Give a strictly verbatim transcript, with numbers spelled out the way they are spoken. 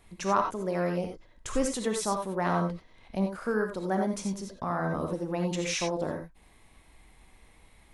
dropped the lariat, twisted herself around, and curved a lemon-tinted arm over the ranger's shoulder.